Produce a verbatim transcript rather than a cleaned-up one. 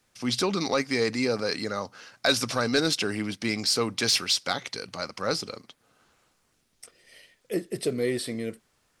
we still didn't like the idea that, you know, as the prime minister, he was being so disrespected by the president. It, it's amazing. And